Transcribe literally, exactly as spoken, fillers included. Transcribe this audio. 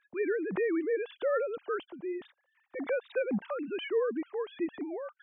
Later in the day, we made a start on the first of these and got seven tons ashore before ceasing work.